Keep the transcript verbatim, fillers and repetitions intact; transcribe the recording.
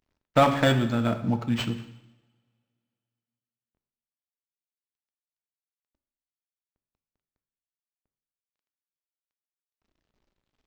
طب حلو ده، لا ممكن نشوف.